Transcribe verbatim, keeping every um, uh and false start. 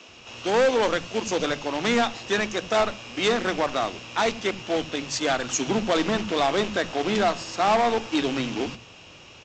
Todos los recursos de la economía tienen que estar bien resguardados. Hay que potenciar el subgrupo alimento, la venta de comida sábado y domingo.